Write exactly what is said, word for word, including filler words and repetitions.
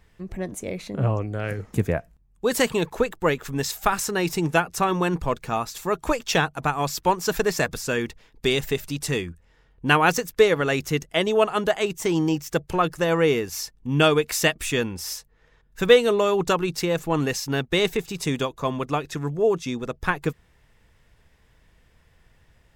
pronunciation. Oh no. Caveat. We're taking a quick break from this fascinating That Time When podcast for a quick chat about our sponsor for this episode, Beer fifty-two. Now, as it's beer related, anyone under eighteen needs to plug their ears. No exceptions. For being a loyal W T F one listener, beer fifty-two dot com would like to reward you with a pack of